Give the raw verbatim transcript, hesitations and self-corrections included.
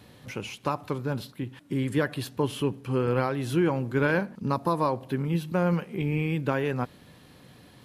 przez sztab trenerski i w jaki sposób realizują grę, napawa optymizmem i daje na